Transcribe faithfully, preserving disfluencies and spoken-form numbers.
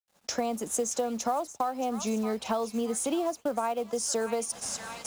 transit system. Charles Parham Junior tells me the city has provided this service